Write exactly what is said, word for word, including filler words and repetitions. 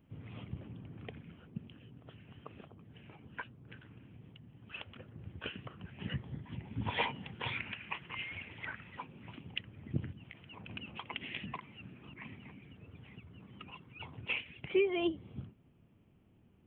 Susie.